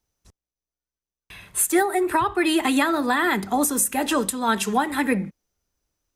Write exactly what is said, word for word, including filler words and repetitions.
Still in property, Ayala Land also scheduled to launch one hundred